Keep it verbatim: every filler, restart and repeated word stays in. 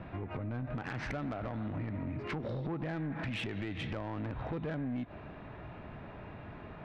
بکنن من اصلا برام مهم نیست، چون خودم پیش وجدان خودم می